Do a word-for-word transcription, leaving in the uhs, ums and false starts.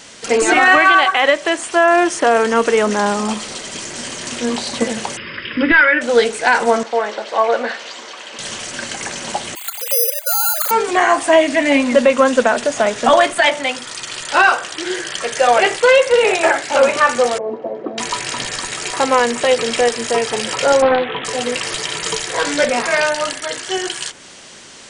So we're gonna edit this though, so nobody will know. That's true. We got rid of the leaks at one point, that's all that matters. It's not siphoning. The big one's about to siphon. Oh, it's siphoning. Oh! It's going. It's siphoning! So we have the little siphon. Come on, siphon, siphon, siphon. Oh, well. And the girls, let's just...